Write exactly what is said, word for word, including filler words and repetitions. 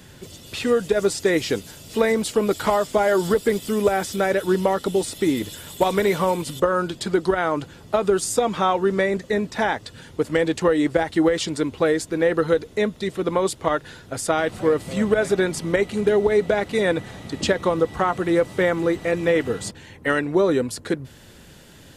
Pure devastation. Flames from the car fire ripping through last night at remarkable speed. While many homes burned to the ground, others somehow remained intact. With mandatory evacuations in place, the neighborhood empty for the most part, aside for a few residents making their way back in to check on the property of family and neighbors. Aaron Williams could